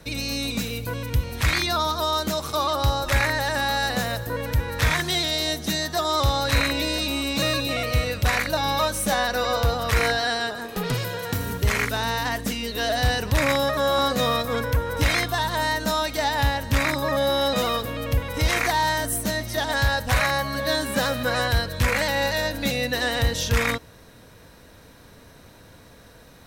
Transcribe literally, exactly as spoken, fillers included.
خیال و خوابه همه جدایی ولا سرابه دل بر تیغ قربون تی بلا گردون تی دست چپ حلق زمت تو امینشون